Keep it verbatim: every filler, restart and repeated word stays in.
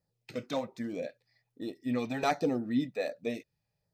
but don't do that. You know, they're not going to read that. They